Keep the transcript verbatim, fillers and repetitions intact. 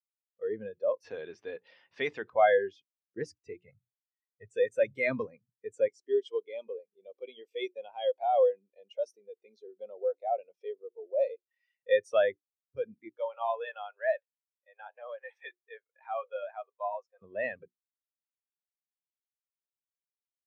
or even adulthood is that faith requires risk-taking. It's it's like gambling. It's like spiritual gambling, you know, putting your faith in a higher power and, and trusting that things are going to work out in a favorable way. It's like putting going all in on red and not knowing if, it, if how the how the ball is going to land. But